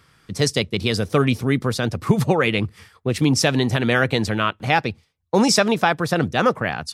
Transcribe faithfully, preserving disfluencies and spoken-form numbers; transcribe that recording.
statistic that he has a thirty-three percent approval rating, which means seven in ten Americans are not happy. Only seventy-five percent of Democrats